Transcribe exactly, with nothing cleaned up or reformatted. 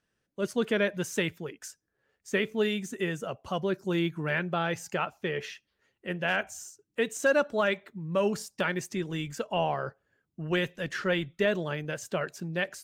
Let's look at it, the Safe Leagues. Safe Leagues is a public league ran by Scott Fish, and that's it's set up like most dynasty leagues are, with a trade deadline that starts next